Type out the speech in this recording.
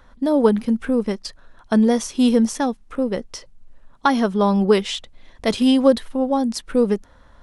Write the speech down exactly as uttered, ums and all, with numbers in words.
No one can prove it, unless he himself prove it. I have long wished that he would for once prove it.